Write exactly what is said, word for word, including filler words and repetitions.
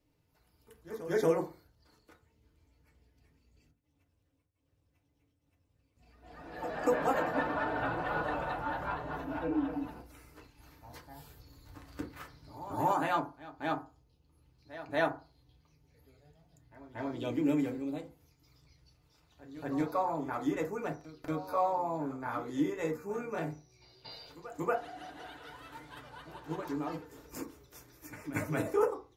dễ sợ luôn. Đục quá rồi. Đó, thấy không? Thấy không? Thấy không? Thấy không? Thấy không? Hãy mà dòm chút nữa, bây giờ chúng thấy. Hình như con nào dĩ đây thúi mày. Hình con nào dĩ đây thúi mày. Đúng á. Đúng á, chịu nổi. Mày mày thúi không?